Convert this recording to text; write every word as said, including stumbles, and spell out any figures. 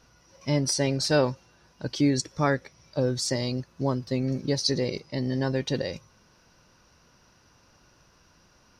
And saying so, accused Park of saying one thing yesterday and another today.